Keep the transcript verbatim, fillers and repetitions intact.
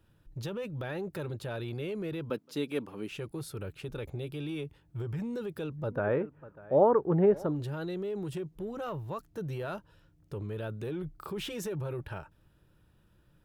जब एक बैंक कर्मचारी ने मेरे बच्चे के भविष्य को सुरक्षित रखने के लिए विभिन्न विकल्प बताए और उन्हें समझाने में मुझे पूरा वक्त दिया तो मेरा दिल खुशी से भर उठा।